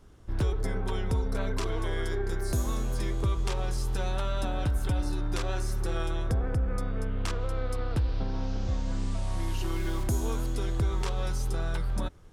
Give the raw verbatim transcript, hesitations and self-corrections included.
Топнем боль в алкоголе, этот сон типа бастард, сразу достал. Вижу любовь только во снах.